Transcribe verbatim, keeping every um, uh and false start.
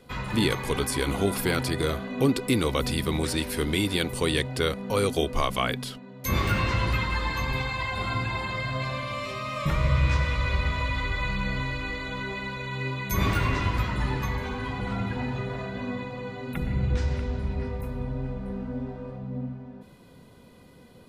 Wir produzieren hochwertige und innovative Musik für Medienprojekte europaweit.